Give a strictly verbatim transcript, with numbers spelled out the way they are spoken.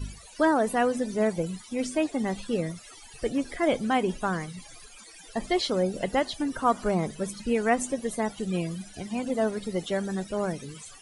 Well, as I was observing, you're safe enough here, but you've cut it mighty fine. Officially, a Dutchman called Brandt was to be arrested this afternoon and handed over to the German authorities.